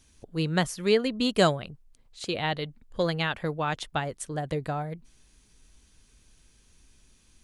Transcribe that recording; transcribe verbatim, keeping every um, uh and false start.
"We must really be going," she added, pulling out her watch by its leather guard.